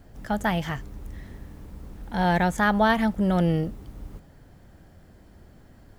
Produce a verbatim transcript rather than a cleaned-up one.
เข้าใจค่ะ เอ่อ เราทราบว่าทางคุณนนท์